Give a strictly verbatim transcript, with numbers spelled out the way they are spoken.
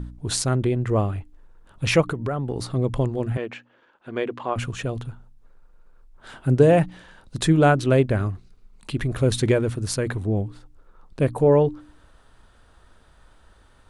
was sandy and dry. A shock of brambles hung upon one hedge and made a partial shelter. And there the two lads lay down, keeping close together for the sake of warmth. Their quarrel